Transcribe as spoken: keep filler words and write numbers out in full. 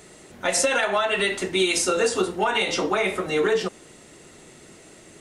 I said I wanted it to be, so this was one inch away from the original.